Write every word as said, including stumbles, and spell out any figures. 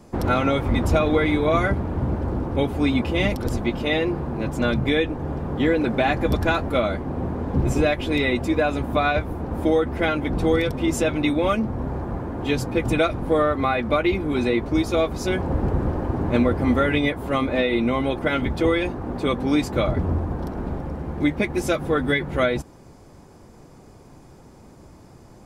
I don't know if you can tell where you are. Hopefully you can't, because if you can, that's not good. You're in the back of a cop car. This is actually a two thousand five Ford Crown Victoria P seventy-one. Just picked it up for my buddy who is a police officer, and we're converting it from a normal Crown Victoria to a police car. We picked this up for a great price.